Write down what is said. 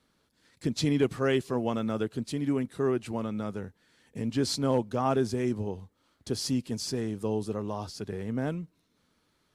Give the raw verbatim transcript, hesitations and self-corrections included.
Continue to pray for one another. Continue to encourage one another. And just know God is able to seek and save those that are lost today. Amen?